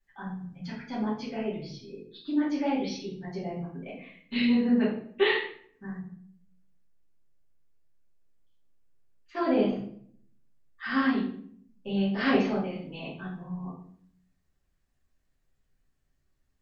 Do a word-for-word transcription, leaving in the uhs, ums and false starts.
あの、めちゃくちゃ間違えるし、聞き間違えるし、間違えますね。はい。そうです。はい。えっと、はい、そうですね。あの、